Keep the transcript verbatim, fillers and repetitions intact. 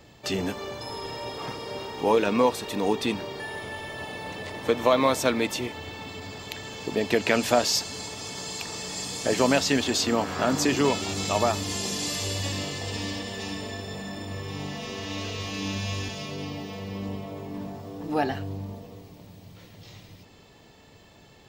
Routine. Pour eux, la mort, c'est une routine. Vous faites vraiment un sale métier. Faut bien que quelqu'un le fasse. Allez, je vous remercie, monsieur Simon. Un de ces jours. Au revoir. Voilà.